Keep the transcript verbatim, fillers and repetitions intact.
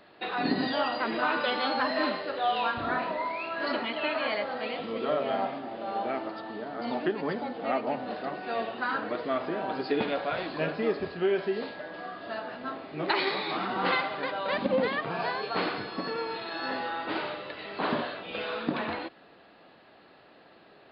Sometimes they don't have to one right. Je m'installe à la toilette. L'odeur, l'odeur particulière. Est-ce qu'on filme, oui? Ah bon, d'accord. On va se lancer, on va essayer de repérer. Nancy, est-ce que tu veux essayer? Non. Non?